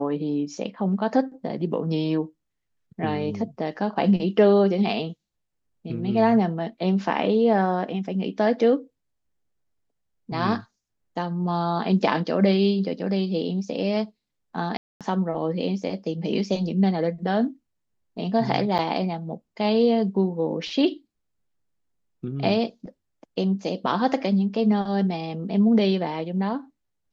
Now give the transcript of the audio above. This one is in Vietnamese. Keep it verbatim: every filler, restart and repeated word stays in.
thì sẽ không có thích là đi bộ nhiều, rồi thích Ừ. là có khoảng nghỉ trưa chẳng hạn. Thì mấy cái đó Ừ. là mà em phải ờ, em phải nghĩ tới trước đó. Ừ. Xong ờ, em chọn chỗ đi, chọn chỗ đi thì em sẽ ờ, xong rồi thì em sẽ tìm hiểu xem những nơi nào nên đến. Em có thể Ừ. là em làm một cái Google Sheet. Ừ. Ê, em sẽ bỏ hết tất cả những cái nơi mà em muốn đi vào trong đó.